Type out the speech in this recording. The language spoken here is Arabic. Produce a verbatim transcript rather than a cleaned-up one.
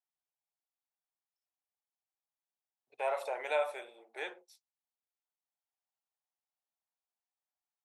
بتعرف تعملها في البيت؟